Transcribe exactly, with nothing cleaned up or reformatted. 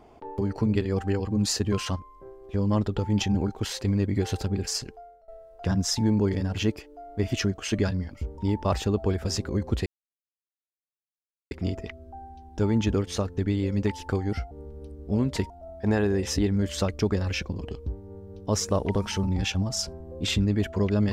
Uykun geliyor ve yorgun hissediyorsan Leonardo da Vinci'nin uyku sistemine bir göz atabilirsin. Kendisi gün boyu enerjik ve hiç uykusu gelmiyor diye parçalı polifazik uyku tek tekniğiydi. Da Vinci dört saatte bir yirmi dakika uyur. Onun tek ve neredeyse yirmi üç saat çok enerjik olurdu. Asla odak sorunu yaşamaz, işinde bir problem